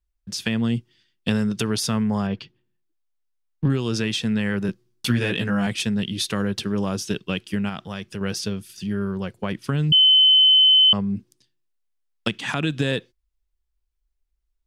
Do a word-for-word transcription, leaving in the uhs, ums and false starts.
family, and then that there was some like realization there that through that interaction that you started to realize that like you're not like the rest of your like white friends. Um, like how did that